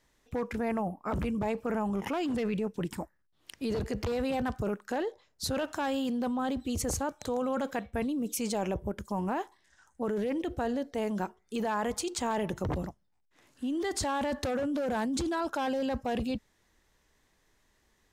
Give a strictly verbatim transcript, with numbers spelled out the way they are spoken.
போட்டு வேணும் அப்படின்னு பயப்படுறவங்களுக்குலாம் இந்த வீடியோ பிடிக்கும். இதற்கு தேவையான பொருட்கள்: சுரைக்காயை இந்த மாதிரி பீசஸாக தோலோடு கட் பண்ணி மிக்சி ஜாரில் போட்டுக்கோங்க. ஒரு ரெண்டு பல் தேங்காய், இதை அரைச்சி சாறு எடுக்க போகிறோம். இந்த சாறை தொடர்ந்து ஒரு அஞ்சு நாள் காலையில் பருகி